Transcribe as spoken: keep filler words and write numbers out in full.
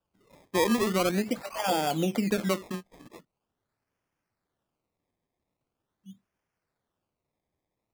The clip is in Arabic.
تقول له اذا رنيتي حاجه ممكن تخبط.